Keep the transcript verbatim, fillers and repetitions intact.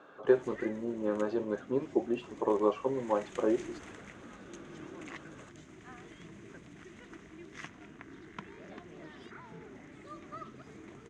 Запрет на применение наземных мин публично провозглашенному антиправительству.